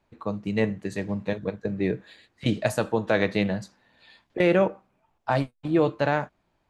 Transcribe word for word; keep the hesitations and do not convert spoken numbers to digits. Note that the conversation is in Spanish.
continente, según tengo entendido. Sí, hasta Punta Gallinas. Pero hay otra